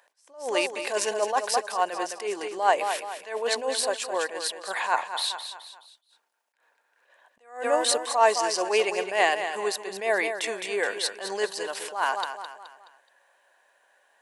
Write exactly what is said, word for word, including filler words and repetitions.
Slowly, because in the lexicon of his daily life, there was no such word as perhaps. There are no surprises awaiting a man who has been married two years and lives in a flat.